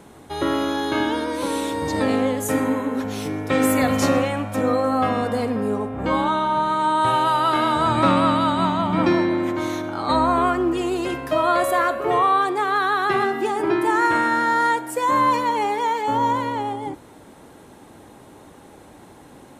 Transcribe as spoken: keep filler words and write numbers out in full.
Gesù, tu sei al centro del mio cuore, ogni cosa buona viene da te.